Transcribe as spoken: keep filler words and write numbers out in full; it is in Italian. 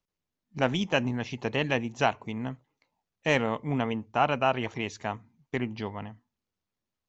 La vita nella cittadella di Zarquin era una ventata d'aria fresca per il giovane.